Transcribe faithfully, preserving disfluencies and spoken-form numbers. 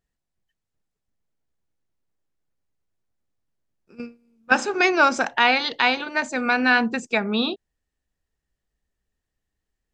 Mm, Más o menos, a él, a él una semana antes que a mí.